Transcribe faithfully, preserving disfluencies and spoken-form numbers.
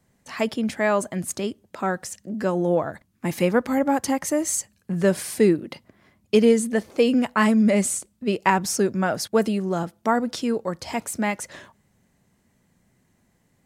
hiking trails, and state parks galore. My favorite part about Texas? The food. It is the thing I miss the absolute most. Whether you love barbecue or Tex-Mex,